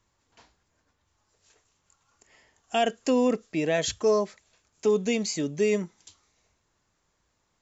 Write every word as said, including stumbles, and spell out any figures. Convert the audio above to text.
артур пирожков тудым сюдым